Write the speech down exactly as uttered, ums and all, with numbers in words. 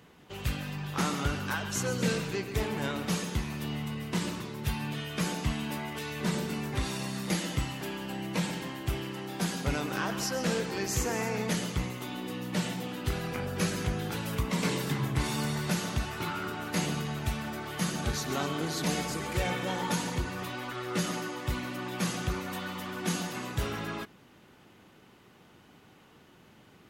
I'm an absolute beginner. But I'm absolutely sane. As long as we're together.